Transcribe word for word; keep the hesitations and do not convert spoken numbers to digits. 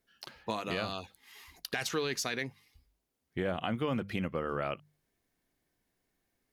But yeah. uh, that's really exciting. Yeah, I'm going the peanut butter route.